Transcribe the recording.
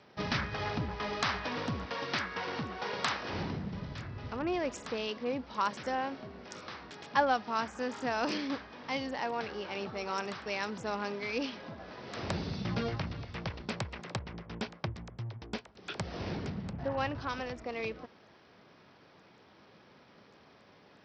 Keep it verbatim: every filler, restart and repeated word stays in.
I want to eat like steak, maybe pasta. I love pasta, so I just I want to eat anything. Honestly, I'm so hungry. The one comment that's gonna reply.